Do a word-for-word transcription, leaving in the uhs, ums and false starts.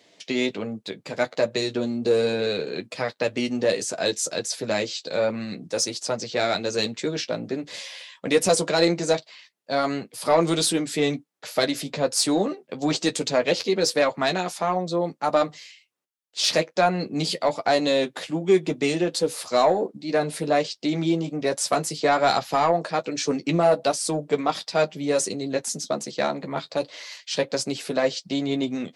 steht und charakterbildende charakterbildender ist als als vielleicht, ähm, dass ich zwanzig Jahre an derselben Tür gestanden bin. Und jetzt hast du gerade eben gesagt, ähm, Frauen würdest du empfehlen Qualifikation, wo ich dir total recht gebe, das wäre auch meine Erfahrung so, aber schreckt dann nicht auch eine kluge, gebildete Frau, die dann vielleicht demjenigen, der zwanzig Jahre Erfahrung hat und schon immer das so gemacht hat, wie er es in den letzten zwanzig Jahren gemacht hat, schreckt das nicht vielleicht denjenigen